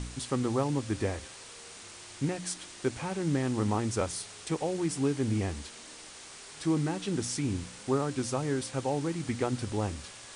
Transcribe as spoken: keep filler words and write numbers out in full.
from the realm of the dead. Next, the pattern man reminds us to always live in the end. To imagine the scene where our desires have already begun to blend.